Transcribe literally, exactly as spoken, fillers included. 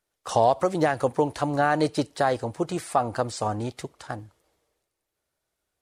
ขอพระวิญญาณของพระองค์ทำงานในจิตใจของผู้ที่ฟังคำสอนนี้ทุกท่าน